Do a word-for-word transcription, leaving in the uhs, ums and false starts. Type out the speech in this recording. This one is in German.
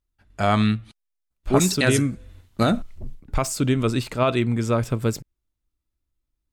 Ähm, passt, und zu dem, er, passt zu dem, was ich gerade eben gesagt habe, weil es